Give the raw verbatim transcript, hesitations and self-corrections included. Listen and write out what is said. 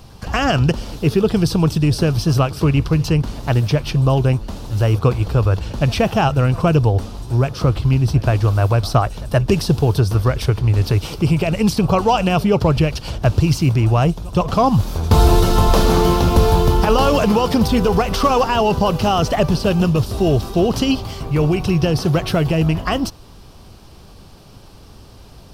And if you're looking for someone to do services like three D printing and injection molding, they've got you covered. And check out their incredible retro community page on their website. They're big supporters of the retro community. You can get an instant quote right now for your project at P C B way dot com. Hello and welcome to the Retro Hour podcast, episode number four forty, your weekly dose of retro gaming and